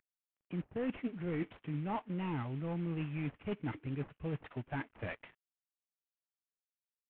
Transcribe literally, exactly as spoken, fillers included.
Insurgent groups do not now normally use kidnapping as a political tactic.